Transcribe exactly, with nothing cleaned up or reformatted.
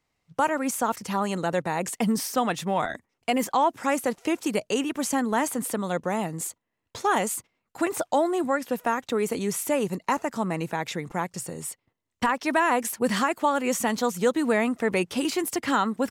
buttery soft Italian leather bags, and so much more. And is all priced at fifty to eighty percent less than similar brands. Plus, Quince only works with factories that use safe and ethical manufacturing practices. Pack your bags with high-quality essentials you'll be wearing for vacations to come with